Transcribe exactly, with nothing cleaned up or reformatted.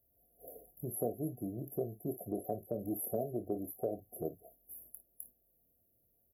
Il s'agit du huitième titre de champion d'Islande de l'histoire du club.